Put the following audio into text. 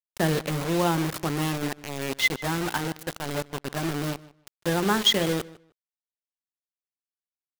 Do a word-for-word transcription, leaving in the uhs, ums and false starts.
על אירוע מכונן שגם א' צריכה להיות בו וגם אני ברמה של